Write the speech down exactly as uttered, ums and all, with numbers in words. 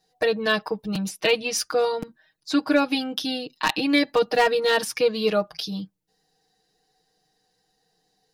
pred nákupným strediskom, cukrovinky a iné potravinárske výrobky.